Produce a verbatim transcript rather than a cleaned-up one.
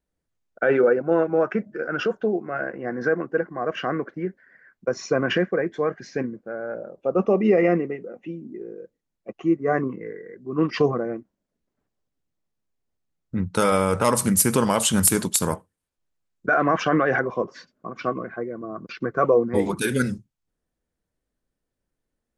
ايوه ايوه، ما هو ما هو اكيد انا شفته، ما يعني زي ما قلت لك ما اعرفش عنه كتير، بس انا شايفه لعيب صغير في السن، ف... فده طبيعي يعني بيبقى فيه آه، اكيد يعني آه، جنون شهرة يعني. انت تعرف جنسيته؟ انا ما اعرفش جنسيته بصراحه. لا ما اعرفش عنه اي حاجه خالص، ما اعرفش عنه اي حاجه، ما مش متابعه هو نهائي. تقريبا